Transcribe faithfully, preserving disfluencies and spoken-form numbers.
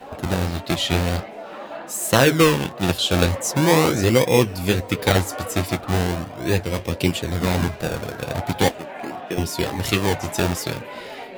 אתה יודע, זאת שסייבר לכשלעצמו זה לא עוד ורטיקל ספציפי כמו יתר הפרקים שנגענו, הפיתוח מסוים, מחירות, יצר מסוים.